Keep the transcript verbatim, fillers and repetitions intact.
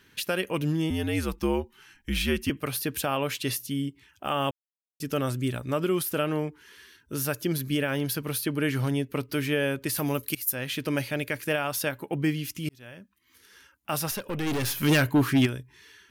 jsi tady odměněný za to, že ti prostě přálo štěstí a ti to nazbírat. Na druhou stranu za tím sbíráním se prostě budeš honit, protože ty samolepky chceš, je to mechanika, která se jako objeví v té hře a zase odejdeš v nějakou chvíli.